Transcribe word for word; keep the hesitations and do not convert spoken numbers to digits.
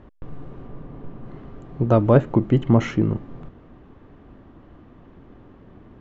добавь купить машину